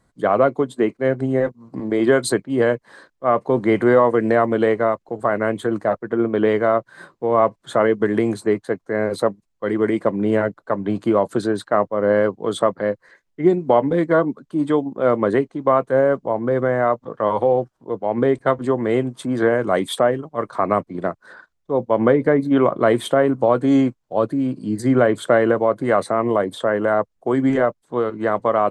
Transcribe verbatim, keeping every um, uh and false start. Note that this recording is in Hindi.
ज़्यादा कुछ देखने नहीं है, मेजर सिटी है तो आपको गेटवे ऑफ इंडिया मिलेगा, आपको फाइनेंशियल कैपिटल मिलेगा, वो आप सारे बिल्डिंग्स देख सकते हैं, सब बड़ी बड़ी कंपनियां, कंपनी की ऑफिसेज कहाँ पर है वो सब है। लेकिन बॉम्बे का की जो अ, मज़े की बात है, बॉम्बे में आप रहो, बॉम्बे का जो मेन चीज़ है लाइफस्टाइल और खाना पीना। तो बम्बई का ये लाइफस्टाइल बहुत ही बहुत ही इजी लाइफस्टाइल है, बहुत ही आसान लाइफस्टाइल है। आप कोई भी आप यहाँ पर